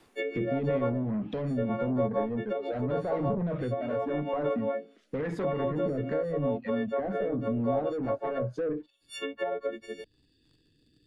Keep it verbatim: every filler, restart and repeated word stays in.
que tiene un montón, un montón de ingredientes, o sea, no es algo, una preparación fácil. Por eso, por ejemplo, acá en mi, en mi casa, mi madre la sabe hacer.